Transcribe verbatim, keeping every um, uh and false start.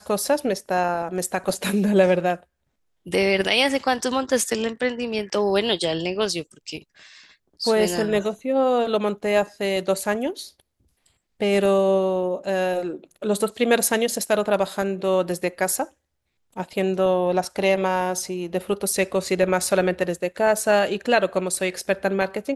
cosas me está, me está costando, la verdad. De verdad, ¿y hace cuánto montaste el emprendimiento? O bueno, ya el negocio, porque Pues el suena. negocio lo monté hace dos años, pero eh, los dos primeros años he estado trabajando desde casa, haciendo las cremas y de frutos secos y demás solamente desde casa. Y claro, como soy experta en marketing,